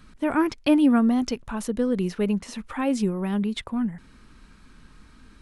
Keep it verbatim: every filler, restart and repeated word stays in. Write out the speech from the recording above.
There aren't any romantic possibilities waiting to surprise you around each corner.